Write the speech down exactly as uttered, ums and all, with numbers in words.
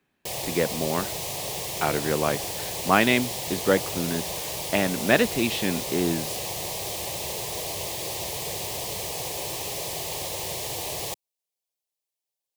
to get more out of your life. My name is Greg Clunas, and meditation is